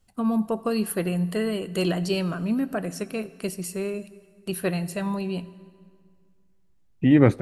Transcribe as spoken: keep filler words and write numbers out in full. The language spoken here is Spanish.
como un poco diferente de, de la yema. A mí me parece que, que sí se diferencian muy bien. Y bastante.